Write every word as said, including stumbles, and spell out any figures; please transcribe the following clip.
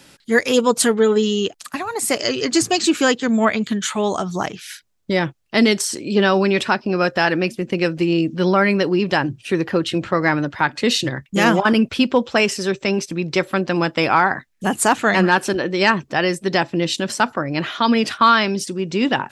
you're able to really, I don't want to say, it just makes you feel like you're more in control of life. Yeah. And it's, you know, when you're talking about that, it makes me think of the the learning that we've done through the coaching program and the practitioner. Yeah. You know, wanting people, places, or things to be different than what they are. That's suffering. And that's, an, yeah, that is the definition of suffering. And how many times do we do that?